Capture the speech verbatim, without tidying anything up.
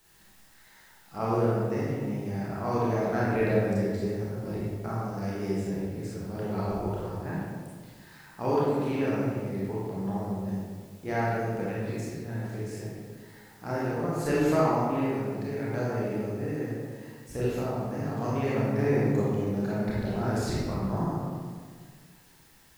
அவர் வந்து நீங்கள் அவருக்கு யாருன்னா ரிட்டையர்ட் ஜட்ஜு அந்த மாதிரி அவங்க ஐஏஎஸ் ஐபிஎஸ் அந்த மாதிரி ஆக போட்டுருவாங்க. அவருக்கு கீழே வந்து நீங்கள் ரிப்போர்ட் பண்ணோம் ஒன்று யார் இப்போ நெட்ஃப்ளிக்ஸு நெட்ஃப்ளிக்ஸு அதுக்கப்புறம் செல்ஃபாக அவங்களே வந்துட்டு ரெண்டாவது ஐடி வந்து செல்ஃபாக வந்து அவங்களே வந்து கொஞ்சம் இந்த கண்டென்ட்டெல்லாம் ரெஸ்ட்ரிக்ட் பண்ணோம்.